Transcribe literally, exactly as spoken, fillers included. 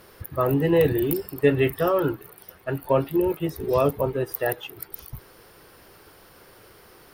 Bandinelli then returned and continued his work on the statue.